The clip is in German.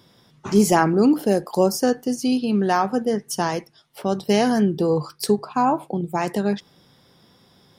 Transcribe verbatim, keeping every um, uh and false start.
Die Sammlung vergrößerte sich im Laufe der Zeit fortwährend durch Zukauf und weitere